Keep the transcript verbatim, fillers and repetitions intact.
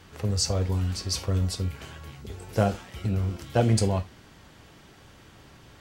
from the sidelines, his friends, and that, you know, that means a lot.